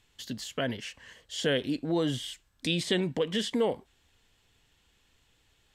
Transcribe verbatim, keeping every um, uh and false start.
to Spanish. So it was decent, but just not